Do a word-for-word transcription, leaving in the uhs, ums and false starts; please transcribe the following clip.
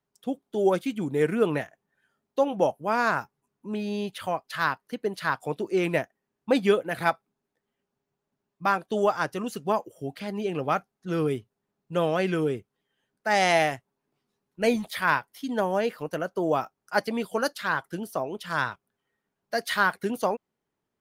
ทุกตัวที่อยู่ในเรื่องเนี่ยต้องบอกว่ามีฉากที่เป็นฉากของตัวเองเนี่ยไม่เยอะนะครับบางตัวอาจจะรู้สึกว่าโอ้โหแค่นี้เองเหรอวะเลยน้อยเลยแต่ในฉากที่น้อยของแต่ละตัวอาจจะมีคนละฉากถึงสองฉากแต่ฉากถึงสอง